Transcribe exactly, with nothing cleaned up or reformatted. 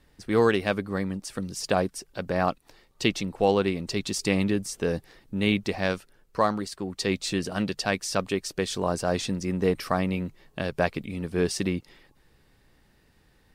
We already have agreements from the states about teaching quality and teacher standards, the need to have primary school teachers undertake subject specialisations in their training uh, back at university.